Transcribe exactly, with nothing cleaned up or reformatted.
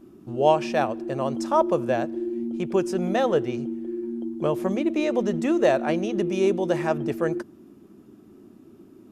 wash out. And on top of that, he puts a melody. Well, for me to be able to do that, I need to be able to have different